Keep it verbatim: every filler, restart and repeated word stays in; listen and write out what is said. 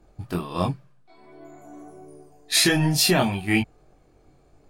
德。身向云